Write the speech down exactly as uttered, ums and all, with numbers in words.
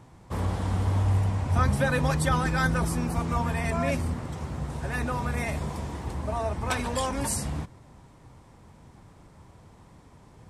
Thanks very much, Alec Anderson, for nominating me. And I nominate Brother Brian Lawrence.